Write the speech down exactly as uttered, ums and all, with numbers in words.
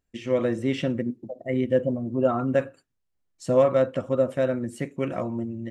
فيجواليزيشن بالنسبه لاي داتا موجوده عندك، سواء بقى بتاخدها فعلا من سيكوال او من